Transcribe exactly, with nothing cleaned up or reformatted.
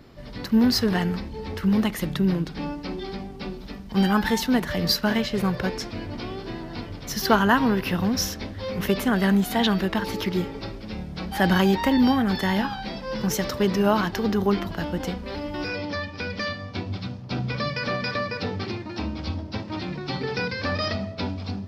Tout le monde se vanne, tout le monde accepte tout le monde. On a l'impression d'être à une soirée chez un pote. Ce soir-là, en l'occurrence, on fêtait un vernissage un peu particulier. Ça braillait tellement à l'intérieur qu'on s'y retrouvait dehors à tour de rôle pour papoter.